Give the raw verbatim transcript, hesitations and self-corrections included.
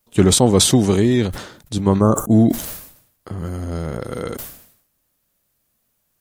que le son va s'ouvrir du moment où euh,